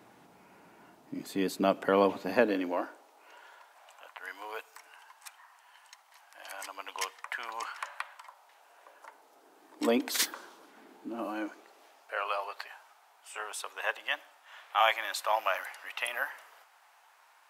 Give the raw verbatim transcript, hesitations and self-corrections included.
You can see it's not parallel with the head anymore. I have to remove it. And I'm going to go two links. Now I'm parallel with the surface of the head again. Now I can install my retainer.